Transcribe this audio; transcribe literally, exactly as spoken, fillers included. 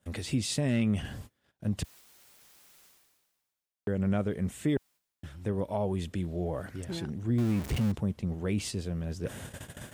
because he's saying until and another inferior, there will always be war. Yeah. So really pinpointing racism as the